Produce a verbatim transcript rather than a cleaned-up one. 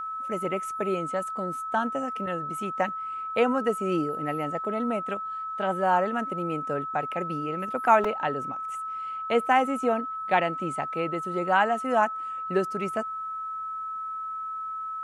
ofrecer experiencias constantes a quienes nos visitan, hemos decidido, en alianza con el Metro, trasladar el mantenimiento del Parque Arví y el Metrocable a los martes. Esta decisión garantiza que desde su llegada a la ciudad, los turistas